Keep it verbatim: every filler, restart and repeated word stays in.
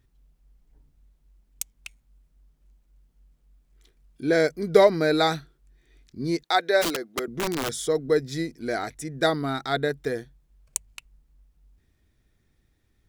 Le ŋdɔ me la, nyi aɖe le gbe ɖum le sɔgbe dzi le ati dama aɖe te.